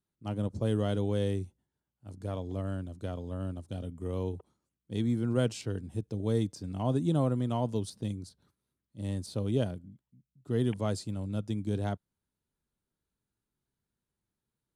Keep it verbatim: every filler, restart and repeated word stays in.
not going to play right away. I've got to learn. I've got to learn. I've got to grow. Maybe even redshirt and hit the weights and all that. You know what I mean? All those things. And so, yeah, great advice. You know, nothing good happens.